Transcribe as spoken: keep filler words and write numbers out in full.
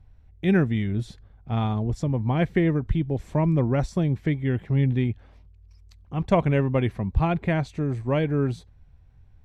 interviews uh, with some of my favorite people from the wrestling figure community. I'm talking to everybody from podcasters, writers,